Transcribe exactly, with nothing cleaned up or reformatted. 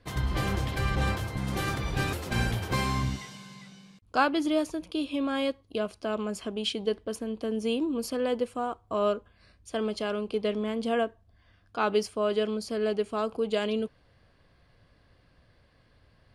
काबिज रियासत की हिमायत याफ्ता मजहबी शिद्दत पसंद तंजीम मुसल्लह दिफा और सरमाचारों के दरमियान झड़प। काबिज फौज और मुसल्लह दिफा को जानी